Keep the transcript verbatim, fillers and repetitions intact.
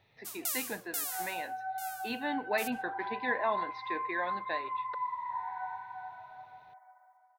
execute sequences of commands, even waiting for particular elements to appear on the page.